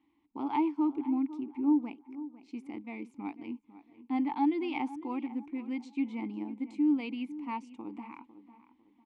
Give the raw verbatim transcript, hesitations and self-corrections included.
"Well, I hope it won't keep you awake," she said very smartly, and under the escort of the privileged Eugenio, the two ladies passed toward the house.